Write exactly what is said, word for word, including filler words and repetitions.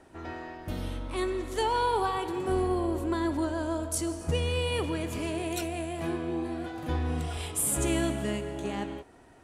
And though I'd move my world to be with him, still the gap